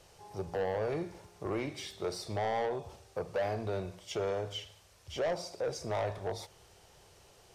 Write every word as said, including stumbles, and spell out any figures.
The boy reached the small, abandoned church just as night was